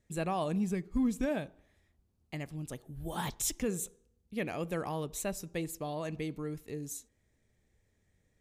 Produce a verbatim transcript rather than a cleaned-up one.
at all. And he's like, who is that? And everyone's like, what? Because, you know, they're all obsessed with baseball, and Babe Ruth is